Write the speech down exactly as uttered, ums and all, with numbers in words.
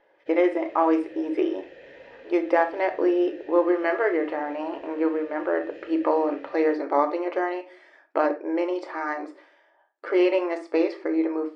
It isn't always easy. You definitely will remember your journey, and you'll remember the people and players involved in your journey, but many times creating a space for you to move